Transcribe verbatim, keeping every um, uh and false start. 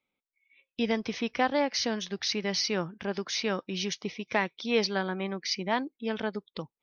Identificar reaccions d'oxidació, reducció i justificar qui és l'element oxidant i el reductor.